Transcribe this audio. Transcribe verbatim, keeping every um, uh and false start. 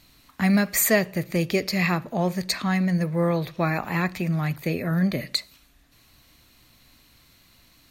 I'm upset that they get to have all the time in the world while acting like they earned it.